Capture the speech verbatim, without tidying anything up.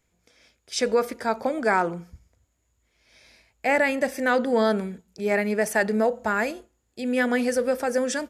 que chegou a ficar com o galo. Era ainda final do ano e era aniversário do meu pai e minha mãe resolveu fazer um jantar